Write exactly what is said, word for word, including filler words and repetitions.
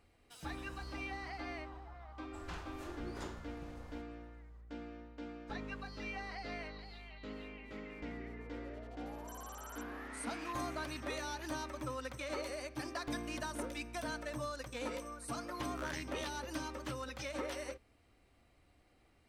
ਸਾਨੂੰ ਆਉਂਦਾ ਨੀ ਪਿਆਰ ਨਾ ਬਤੋਲ ਕੇ, ਕੰਡਾ ਕੱਢੀ ਦਾ ਸਪੀਕਰਾਂ ਤੇ ਬੋਲ ਕੇ। ਸਾਨੂੰ ਆਉਂਦਾ ਨੀ ਪਿਆਰ ਨਾ ਬਤੋਲ ਕੇ।